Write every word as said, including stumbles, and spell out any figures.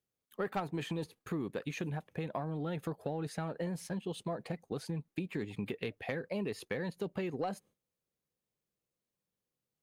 Raycon's mission is to prove that you shouldn't have to pay an arm and leg for quality sound and essential smart tech listening features. You can get a pair and a spare and still pay less